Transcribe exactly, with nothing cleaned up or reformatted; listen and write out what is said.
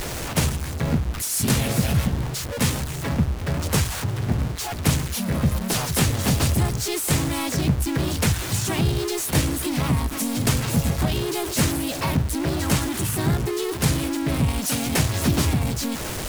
Touch is so magic to me. Strangest things can happen. The way that you react to me, I wanna do something you can't imagine. Imagine.